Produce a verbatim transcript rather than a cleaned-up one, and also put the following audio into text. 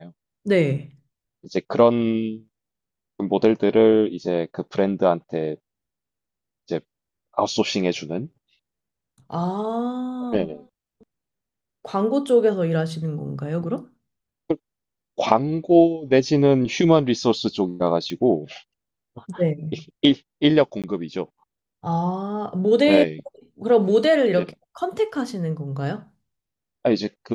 네. 이제 그런 모델들을 이제 그 브랜드한테 이제 아웃소싱 해주는. 아, 네네. 광고 쪽에서 일하시는 건가요, 그럼? 광고 내지는 휴먼 리소스 쪽이라 가지고 네. 일, 인력 공급이죠. 아, 모델, 네. 그럼 모델을 네. 이렇게 컨택하시는 건가요? 아, 이제 그